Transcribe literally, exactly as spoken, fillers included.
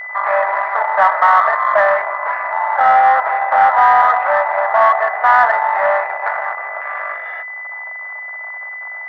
Miejscu tam mamy swej, to mi pomoże, nie mogę znaleźć jej.